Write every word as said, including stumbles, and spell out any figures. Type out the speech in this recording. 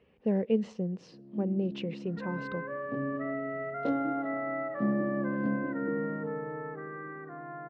There are instances when nature seems hostile.